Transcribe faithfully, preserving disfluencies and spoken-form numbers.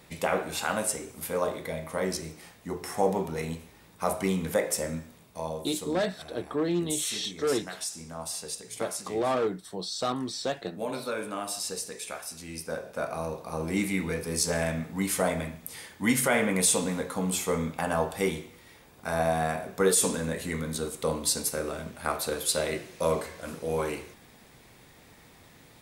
you doubt your sanity and feel like you're going crazy, you'll probably have been the victim of it some, left uh, a greenish streak nasty narcissistic strategy that glowed for some seconds. One of those narcissistic strategies that, that I'll, I'll leave you with is um, reframing. Reframing is something that comes from N L P, uh, but it's something that humans have done since they learned how to say ugh and oi